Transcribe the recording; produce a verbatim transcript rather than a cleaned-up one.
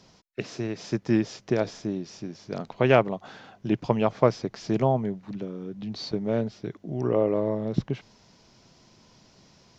Et c'est- c'était, c'était assez, c'est c'est incroyable, hein. Les premières fois, c'est excellent, mais au bout de la- d'une semaine, c'est ouh là là, est-ce que je...